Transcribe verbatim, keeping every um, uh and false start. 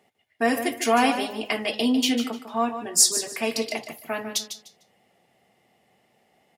Both the driving and the engine compartments were located at the front.